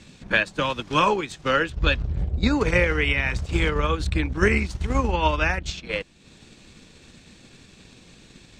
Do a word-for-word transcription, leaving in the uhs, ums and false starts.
Past all the glowies first, but you hairy-assed heroes can breeze through all that shit.